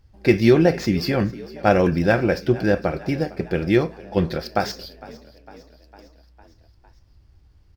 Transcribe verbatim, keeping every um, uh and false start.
que dio la exhibición para olvidar la estúpida partida que perdió contra Spassky.